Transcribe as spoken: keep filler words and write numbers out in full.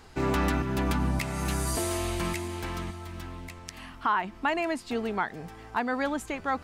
Hi, my name is Julie Martin. I'm a real estate broker